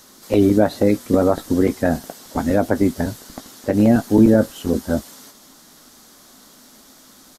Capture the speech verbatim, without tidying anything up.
Ell va ser qui va descobrir que, quan era petita, tenia oïda absoluta.